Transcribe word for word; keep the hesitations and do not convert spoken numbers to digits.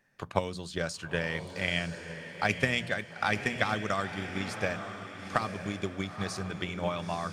proposals yesterday, and I think I, I think I would argue at least that probably the weakness in the bean oil market